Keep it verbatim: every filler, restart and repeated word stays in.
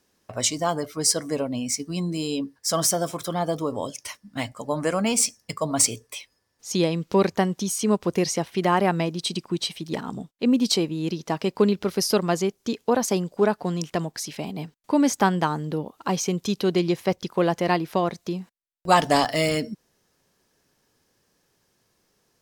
Capacità del professor Veronesi, quindi sono stata fortunata due volte, ecco, con Veronesi e con Masetti. Sì, è importantissimo potersi affidare a medici di cui ci fidiamo. E mi dicevi, Rita, che con il professor Masetti ora sei in cura con il tamoxifene. Come sta andando? Hai sentito degli effetti collaterali forti? Guarda, eh,